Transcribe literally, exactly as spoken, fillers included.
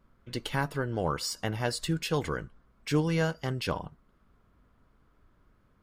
to Catherine Morse and has two children, Julia and John.